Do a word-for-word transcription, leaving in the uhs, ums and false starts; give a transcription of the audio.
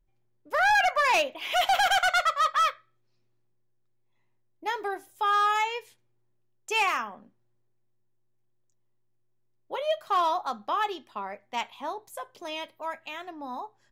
Vertebrate! Number five, down. What do you call a body part that helps a plant or animal